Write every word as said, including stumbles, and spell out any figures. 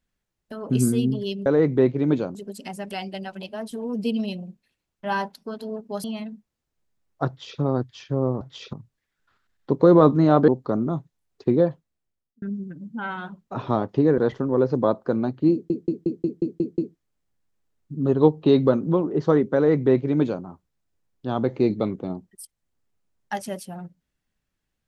तो हम्म इसीलिए पहले एक बेकरी में जाना। मुझे कुछ ऐसा प्लान करना पड़ेगा जो दिन में हो। रात को तो पॉसिबल है। अच्छा अच्छा अच्छा। तो कोई बात नहीं, आप बुक करना। ठीक है। हम्म, हाँ। हाँ ठीक है, रेस्टोरेंट वाले से बात करना कि मेरे को केक बन वो सॉरी, पहले एक बेकरी में जाना जहाँ पे केक बनते हैं। अच्छा अच्छा।